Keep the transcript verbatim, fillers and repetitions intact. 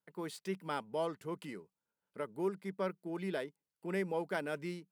को स्टिकमा बल ठोकियो र गोलकिपर कोलीलाई कुनै मौका नदिई